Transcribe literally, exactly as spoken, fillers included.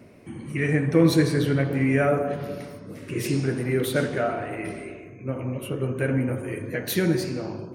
Y desde entonces es una actividad que siempre he tenido cerca, eh, no, no solo en términos de, de acciones, sino